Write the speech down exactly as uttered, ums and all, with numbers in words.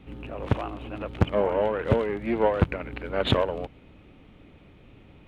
Cal final send up this morning. Oh, already, oh, you've already done it, then that's all I want.